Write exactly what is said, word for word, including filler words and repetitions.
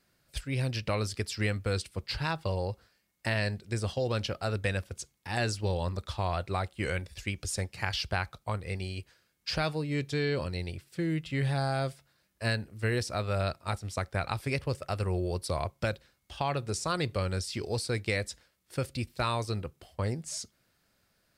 three hundred dollars gets reimbursed for travel, and there's a whole bunch of other benefits as well on the card, like you earn three percent cash back on any travel you do, on any food you have, and various other items like that. I forget what the other rewards are, but part of the signing bonus, you also get fifty thousand points.